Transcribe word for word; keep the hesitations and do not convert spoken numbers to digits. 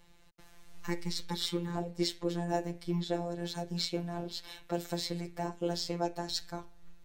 Aquest personal disposarà de quinze hores addicionals per facilitar la seva tasca.